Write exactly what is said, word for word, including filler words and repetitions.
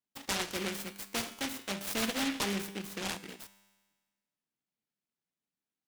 para que los expertos observen a los usuarios.